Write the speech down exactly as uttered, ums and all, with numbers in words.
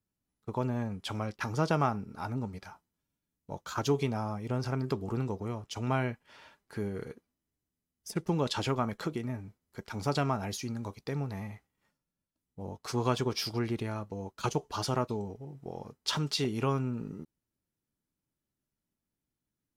그거는 정말 당사자만 아는 겁니다. 뭐 가족이나 이런 사람들도 모르는 거고요. 정말 그 슬픔과 좌절감의 크기는 그 당사자만 알 수 있는 거기 때문에 뭐 그거 가지고 죽을 일이야, 뭐 가족 봐서라도 뭐 참지, 이런